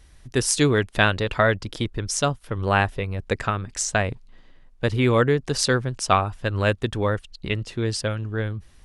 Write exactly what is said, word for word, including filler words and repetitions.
The steward found it hard to keep himself from laughing at the comic sight, but he ordered the servants off and led the dwarf into his own room.